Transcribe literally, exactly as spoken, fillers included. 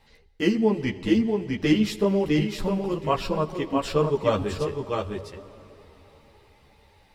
এই মন্দিরটি এই মন্দির তেইশতম তেইশতম পার্শ্বনাথকে উৎসর্গ করা হয়েছে।